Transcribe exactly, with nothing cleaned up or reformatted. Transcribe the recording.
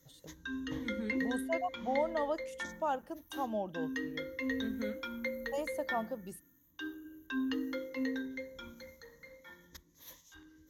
Buse de Bornova Küçük Park'ın tam orada oturuyor. Hı hı. Neyse kanka biz